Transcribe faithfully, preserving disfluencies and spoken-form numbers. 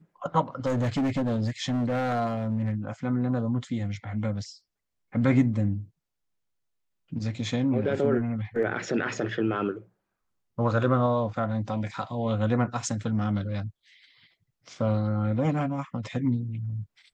طبعا ده ده كده كده زكي شان ده من الافلام اللي انا بموت فيها، مش بحبها بس، بحبها جدا. زكي شان هو من ده الافلام اللي يعتبر انا بحبها. احسن احسن فيلم عمله. هو غالبا اه فعلا انت عندك حق، هو غالبا احسن فيلم عمله يعني. فلا لا لا احمد حلمي